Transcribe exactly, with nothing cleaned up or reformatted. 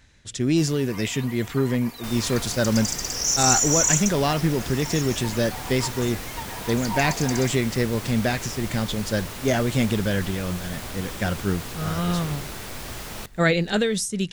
too easily, that they shouldn't be approving these sorts of settlements. Uh, what I think a lot of people predicted, which is that basically they went back to the negotiating table, came back to city council and said, yeah, we can't get a better deal, and then it, it got approved. Uh, oh. All right, in other city